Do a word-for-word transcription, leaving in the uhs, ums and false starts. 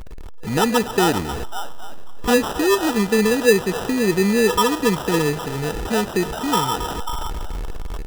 Number thirty. I still haven't been able to see the new art installation at Passage Point.